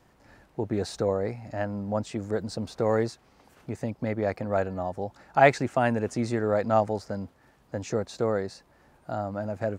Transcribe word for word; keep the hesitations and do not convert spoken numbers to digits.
will be a story. And once you've written some stories, you think maybe I can write a novel. I actually find that it's easier to write novels than, than short stories. Um, and I've had